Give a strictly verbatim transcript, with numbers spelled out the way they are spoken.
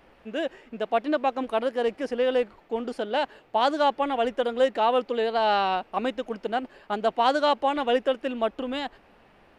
வந்து இந்த பட்டினப்பாக்கம் கடற்கரைக்கு சிலைகளை கொண்டு செல்ல பாதுகாப்பான வழித்தடங்களை காவல்துறையினர் அமைத்து கொடுத்தனர். அந்த பாதுகாப்பான வழித்தடத்தில் மட்டுமே